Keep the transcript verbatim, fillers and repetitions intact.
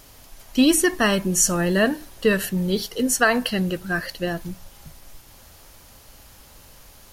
Diese beiden Säulen dürfen nicht ins Wanken gebracht werden.